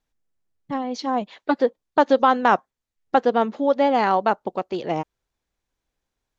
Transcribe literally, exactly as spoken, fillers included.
ใช่ใช่ปัจจุปัจจุบันแบบปัจจุบันพูดได้แล้วแบบปกติแล้ว